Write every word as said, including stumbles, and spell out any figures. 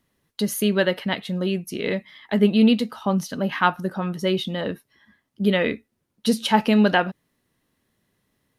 just see where the connection leads you. I think you need to constantly have the conversation of, you know, just check in with them.